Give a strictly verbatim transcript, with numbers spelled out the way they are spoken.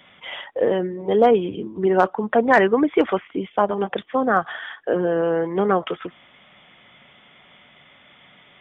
ehm, lei mi doveva accompagnare come se io fossi stata una persona eh, non autosufficiente.